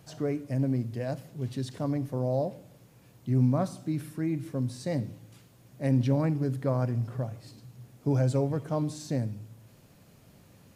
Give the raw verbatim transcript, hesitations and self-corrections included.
great enemy, death, which is coming for all, you must be freed from sin and joined with God in Christ, who has overcome sin